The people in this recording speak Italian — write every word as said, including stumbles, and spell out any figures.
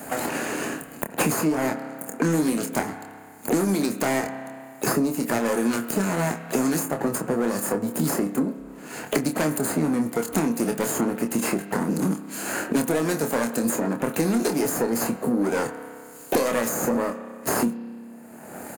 ci sia l'umiltà. L'umiltà significa avere una chiara e onesta consapevolezza di chi sei tu e di quanto siano importanti le persone che ti circondano. Naturalmente fai attenzione, perché non devi essere sicuro per essere sicuro.